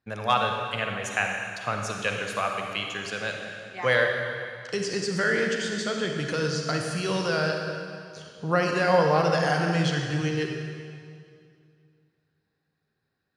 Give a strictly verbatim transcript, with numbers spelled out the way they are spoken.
And then a lot of animes had tons of gender swapping features in it, Yeah. where It's it's a very interesting subject because I feel that right now a lot of the animes are doing it